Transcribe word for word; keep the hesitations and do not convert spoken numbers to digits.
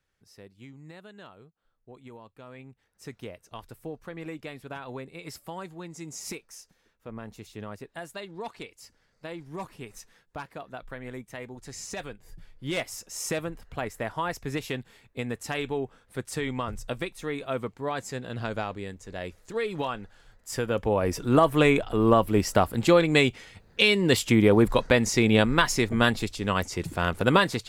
said, you never know what you are going to get. After four Premier League games without a win, it is five wins in six for Manchester United as they rocket, they rocket back up that Premier League table to seventh. Yes, seventh place, their highest position in the table for two months. A victory over Brighton and Hove Albion today, three one to the boys. Lovely, lovely stuff. And joining me in the studio, we've got Ben Senior, massive Manchester United fan for the Manchester